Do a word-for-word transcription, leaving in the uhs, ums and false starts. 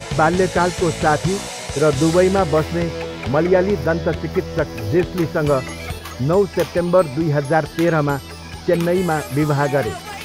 बाल्यकालको साथी र दुबईमा बस्ने मलयाली दन्त चिकित्सक जेस्लीसँग नौ सेप्टेम्बर दुई हजार तेह्रमा चेन्नईमा विवाह गरे।